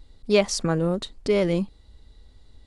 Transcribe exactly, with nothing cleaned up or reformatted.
Yes, my lord, dearly.